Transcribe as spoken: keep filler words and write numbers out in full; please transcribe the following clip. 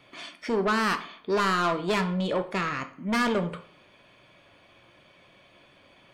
คือว่าลาวยังมีโอกาสน่าลงทุน